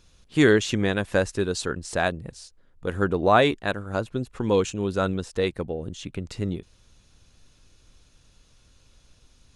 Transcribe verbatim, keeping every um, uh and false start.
Here she manifested a certain sadness, but her delight at her husband's promotion was unmistakable, and she continued,